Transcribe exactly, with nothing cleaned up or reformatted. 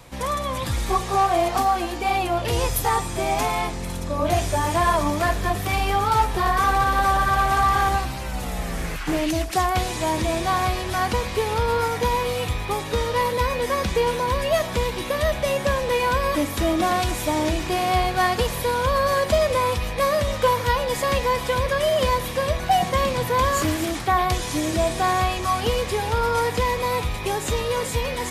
ここへおいでよいつだってこれからを渡せようか眠たいが寝ないまだ今日がいい僕らなんだって思いやって光っていくんだよ消せない最低は理想じゃないなんかハイなシャイがちょうどいいやつくっていたいのさ死にたい冷たいもう以上じゃないよしよしな